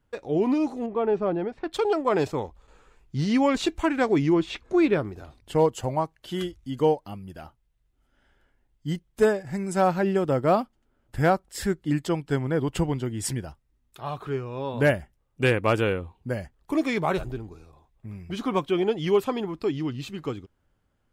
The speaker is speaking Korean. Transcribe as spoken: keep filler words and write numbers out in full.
어느 공간에서 하냐면 세천년관에서 이월 십팔일하고 이월 십구일에 합니다. 저 정확히 이거 압니다. 이때 행사하려다가 대학 측 일정 때문에 놓쳐본 적이 있습니다. 아, 그래요? 네. 네, 맞아요. 네. 그러니까 이게 말이 안 되는 거예요. 음. 뮤지컬 박정희는 이월 삼일부터 이월 이십일까지.